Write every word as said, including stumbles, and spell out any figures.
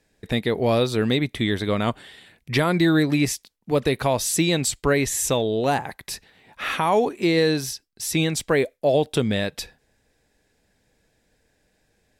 I think it was, or maybe two years ago now, John Deere released what they call See and Spray Select. How is See and Spray Ultimate